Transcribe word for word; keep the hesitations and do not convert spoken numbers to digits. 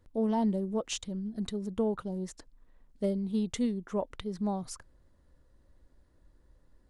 Orlando watched him until the door closed. Then he too dropped his mask.